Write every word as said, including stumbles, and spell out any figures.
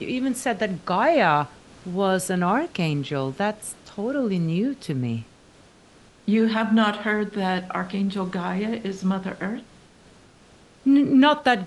You even said that Gaia was an archangel. That's totally new to me. You have not heard that Archangel Gaia is Mother Earth? N- not that